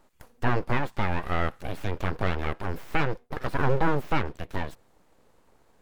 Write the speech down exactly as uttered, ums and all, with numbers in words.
De påstår att i sin kampanj att om femtio, alltså om de femtio tusen